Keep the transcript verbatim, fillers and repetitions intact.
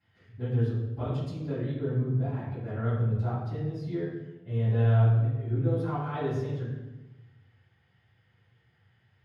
There there's a bunch of teams that are eager to move back that are up in the top ten this year, and, uh, m who knows how high this Saints are